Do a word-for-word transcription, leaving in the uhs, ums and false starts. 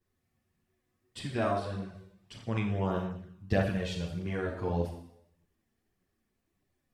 two thousand twenty-one definition of miracle